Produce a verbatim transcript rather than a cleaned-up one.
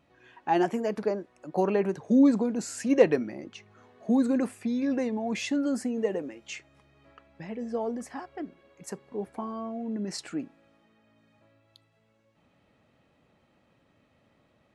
and nothing that you can correlate with who is going to see that image, who is going to feel the emotions of seeing that image. Where does all this happen? It's a profound mystery.